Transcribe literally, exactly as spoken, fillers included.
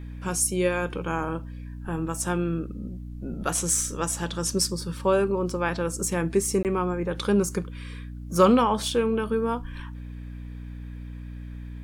passiert oder ähm, was haben, was ist, was hat Rassismus für Folgen und so weiter. Das ist ja ein bisschen immer mal wieder drin. Es gibt Sonderausstellungen darüber.